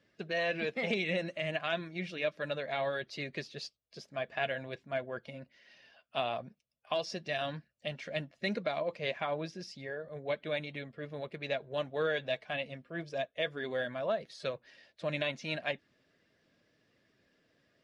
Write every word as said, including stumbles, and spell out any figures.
to bed with Hayden, and I'm usually up for another hour or two because just, just my pattern with my working. Um, I'll sit down and tr- and think about, okay, how was this year? And what do I need to improve? And what could be that one word that kind of improves that everywhere in my life? So twenty nineteen, I